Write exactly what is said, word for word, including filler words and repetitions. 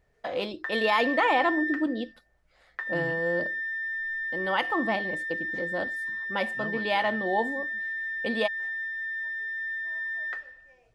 Ele, ele ainda era muito bonito. Uhum. Uh, não é tão velho, né? cinquenta e três anos. Mas quando Não, ele mas era é. novo, ele